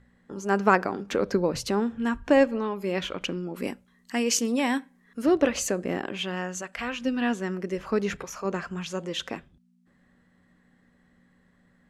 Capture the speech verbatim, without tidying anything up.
z nadwagą czy otyłością, na pewno wiesz, o czym mówię. A jeśli nie, wyobraź sobie, że za każdym razem, gdy wchodzisz po schodach, masz zadyszkę.